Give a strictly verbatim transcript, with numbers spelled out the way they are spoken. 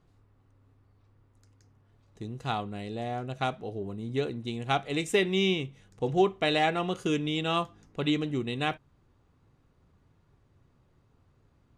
ถึงข่าวไหนแล้วนะครับโอ้โหวันนี้เยอะจริงๆนะครับเอลิกเซนนี่ผมพูดไปแล้วเนาะเมื่อคืนนี้เนาะพอดีมันอยู่ในหน้า